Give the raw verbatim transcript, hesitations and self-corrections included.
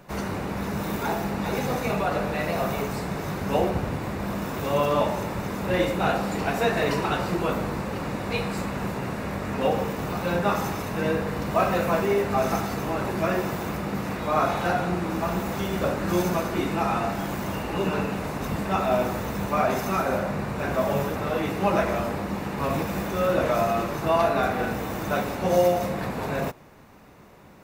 Are you talking about the planet of apes? No. No, no, no. That is not. I said that is not a human. Apes. No. They're not. The one that funny are not human. Right? But that monkey, the blue monkey is not a human. It's not a. But it's not a, like a original. It's more like a, a mythical, like a god, like a, like Thor.